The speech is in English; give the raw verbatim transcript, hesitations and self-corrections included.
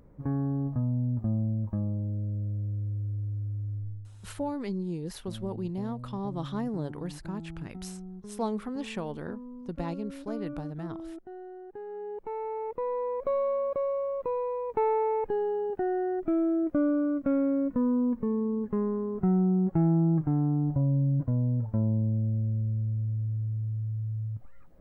Form and use was what we now call the Highland or Scotch pipes, slung from the shoulder, the bag inflated by the mouth.